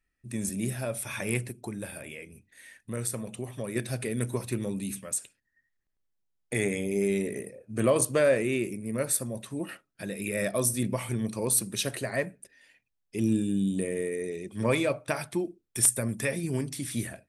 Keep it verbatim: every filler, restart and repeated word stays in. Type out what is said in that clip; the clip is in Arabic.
تنزليها في حياتك كلها يعني. مرسى مطروح ميتها كأنك رحتي المالديف مثلا. إيه بلس بقى ايه ان مرسى مطروح على إيه، قصدي البحر المتوسط بشكل عام، ال- المية بتاعته تستمتعي وانتي فيها.